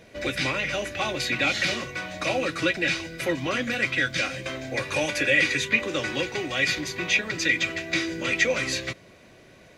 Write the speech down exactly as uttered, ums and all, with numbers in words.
with my health policy dot com. Call or click now for My Medicare Guide, or call today to speak with a local licensed insurance agent. My choice.